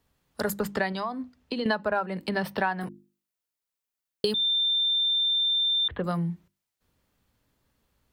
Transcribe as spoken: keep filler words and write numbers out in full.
распространен или направлен иностранным